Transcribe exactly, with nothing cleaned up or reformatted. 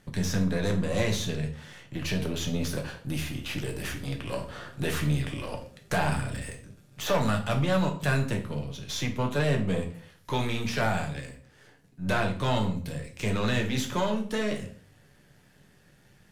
che sembrerebbe essere il centro-sinistra, difficile definirlo, definirlo tale. Insomma, abbiamo tante cose. Si potrebbe cominciare dal Conte che non è Visconte,